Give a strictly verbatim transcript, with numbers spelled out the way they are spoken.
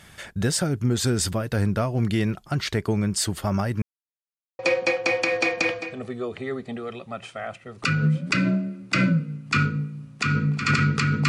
Deshalb müsse es weiterhin darum gehen, Ansteckungen zu vermeiden. And if we go here, we can do it much faster, of course.